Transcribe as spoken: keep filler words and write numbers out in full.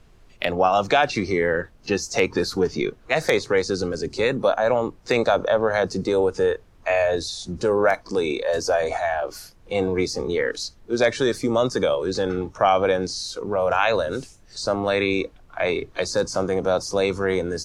And while I've got you here, just take this with you. I faced racism as a kid, but I don't think I've ever had to deal with it as directly as I have in recent years. It was actually a few months ago. It was in Providence, Rhode Island. Some lady, I, I said something about slavery, and this